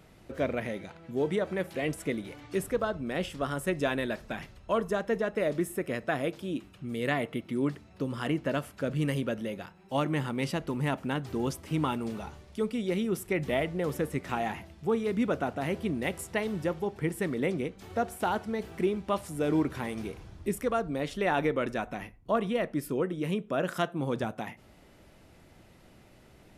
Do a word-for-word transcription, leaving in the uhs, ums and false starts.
कर रहेगा, वो भी अपने फ्रेंड्स के लिए। इसके बाद मैश वहाँ से जाने लगता है और जाते जाते एबिस से कहता है कि मेरा एटीट्यूड तुम्हारी तरफ कभी नहीं बदलेगा और मैं हमेशा तुम्हें अपना दोस्त ही मानूंगा, क्योंकि यही उसके डैड ने उसे सिखाया है। वो ये भी बताता है कि नेक्स्ट टाइम जब वो फिर से मिलेंगे तब साथ में क्रीम पफ जरूर खाएंगे। इसके बाद मैशले आगे बढ़ जाता है और ये एपिसोड यहीं पर खत्म हो जाता है।